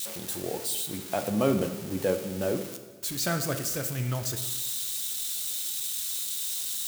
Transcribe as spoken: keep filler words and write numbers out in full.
towards. We, at the moment, we don't know. So it sounds like it's definitely not a